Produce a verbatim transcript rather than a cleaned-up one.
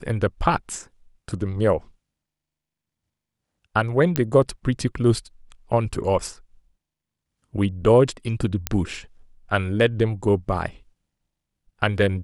in the path to the mill. And when they got pretty close unto us, we dodged into the bush and let them go by. And then